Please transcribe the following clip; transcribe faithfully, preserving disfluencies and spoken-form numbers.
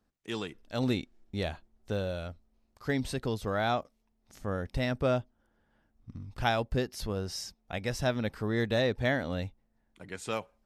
Elite. Elite, yeah. The creamsicles were out for Tampa. Kyle Pitts was, I guess, having a career day, apparently. I guess so.